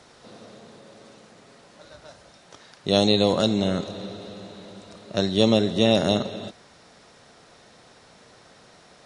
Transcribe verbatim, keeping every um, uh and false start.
يعني لو أن الجمل جاء